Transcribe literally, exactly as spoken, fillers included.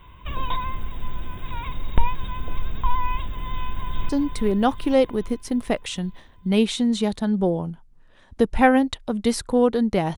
To inoculate with its infection nations yet unborn, the parent of discord and death,